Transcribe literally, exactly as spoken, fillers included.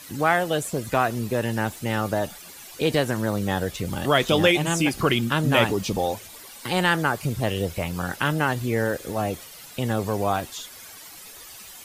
wireless has gotten good enough now that it doesn't really matter too much. Right, the latency is pretty I'm negligible. Not, and I'm not a competitive gamer. I'm not here, like, in Overwatch